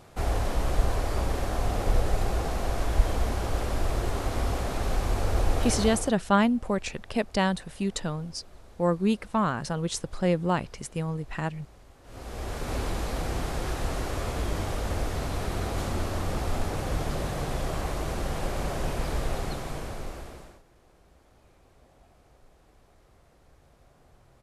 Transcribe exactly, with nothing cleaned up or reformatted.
He suggested a fine portrait kept down to a few tones, or a Greek vase on which the play of light is the only pattern.